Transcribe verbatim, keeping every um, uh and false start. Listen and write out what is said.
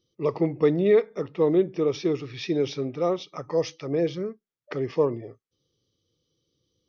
La companyia actualment té les seves oficines centrals a Costa Mesa, Califòrnia.